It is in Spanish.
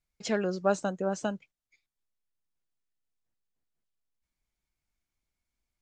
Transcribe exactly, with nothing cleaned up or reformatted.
Echarlos bastante, bastante.